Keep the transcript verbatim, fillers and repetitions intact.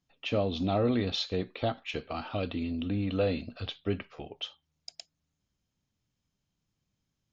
Charles narrowly escaped capture by hiding in Lee Lane at Bridport.